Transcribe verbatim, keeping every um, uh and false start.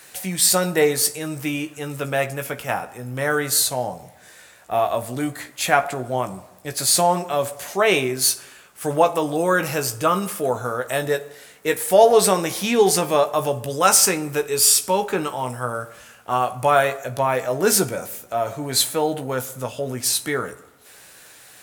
few Sundays in the in the Magnificat, in Mary's song uh, of Luke chapter one. It's a song of praise for what the Lord has done for her, and it it follows on the heels of a of a blessing that is spoken on her uh, by by Elizabeth, uh, who is filled with the Holy Spirit.